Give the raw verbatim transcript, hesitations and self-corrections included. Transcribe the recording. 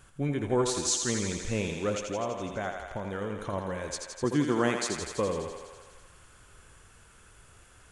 Wounded horses screaming in pain rushed wildly back upon their own comrades or through the ranks of the foe.